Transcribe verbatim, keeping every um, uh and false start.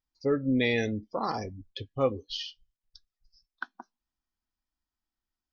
Ferdinand Freib to publish.